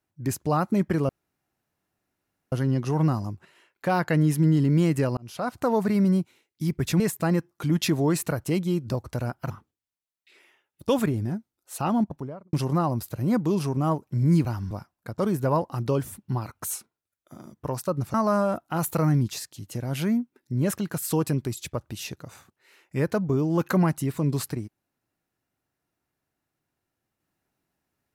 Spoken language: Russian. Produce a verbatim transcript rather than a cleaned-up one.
бесплатные приложения к журналам, как они изменили медиа-ландшафт того времени и почему станет ключевой стратегией доктора Ра. В то время самым популярным журналом в стране был журнал «Нивамба», который издавал Адольф Маркс. Просто однофамильно астрономические тиражи, несколько сотен тысяч подписчиков. Это был локомотив индустрии.